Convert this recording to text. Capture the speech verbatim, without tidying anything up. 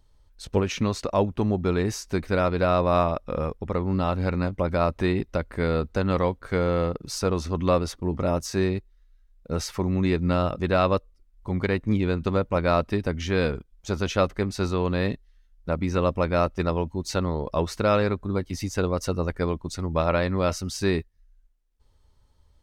Společnost Automobilist, která vydává opravdu nádherné plakáty, tak ten rok se rozhodla ve spolupráci s Formulí jedna vydávat konkrétní eventové plakáty, takže před začátkem sezóny nabízela plakáty na velkou cenu Austrálie roku dva tisíce dvacet a také velkou cenu Bahrajnu. Já jsem si